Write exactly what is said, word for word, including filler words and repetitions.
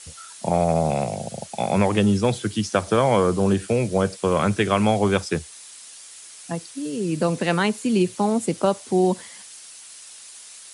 en, en organisant ce Kickstarter euh, dont les fonds vont être euh, intégralement reversés. OK. Donc, vraiment, ici, les fonds, c'est pas pour